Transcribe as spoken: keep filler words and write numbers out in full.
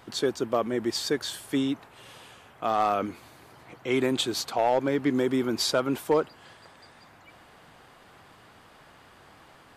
I'd say it's about maybe six feet, um, eight inches tall, maybe, maybe even seven foot.